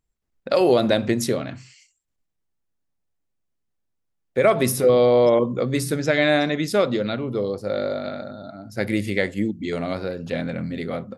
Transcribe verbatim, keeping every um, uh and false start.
Oh, andai in pensione. Però ho visto, ho visto, mi sa che in un episodio Naruto sa- sacrifica Kyuubi o una cosa del genere, non mi ricordo.